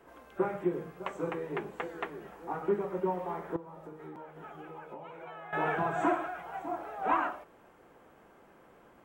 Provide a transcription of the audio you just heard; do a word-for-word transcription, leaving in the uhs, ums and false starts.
Thank you, City. And big on the door, Michael Anthony.